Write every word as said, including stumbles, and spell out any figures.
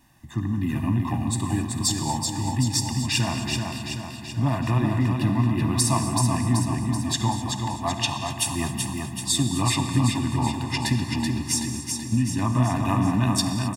kulminerande konst och vetenskap i visdom och kärlek. Världar i vilka man lever samman med Gud i skapelskap, världshavsledning, solar som vintergators tillbringelse, nya världar med mänskliga